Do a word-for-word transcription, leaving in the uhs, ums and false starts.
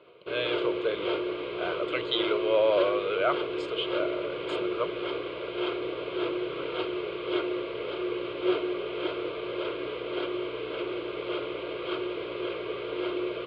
I forhold til eh, Tranquilo og ja, de største hitsene, liksom.